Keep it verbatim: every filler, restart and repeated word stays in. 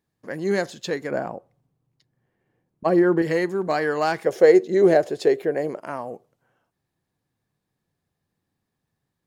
and you have to take it out. By your behavior, by your lack of faith, you have to take your name out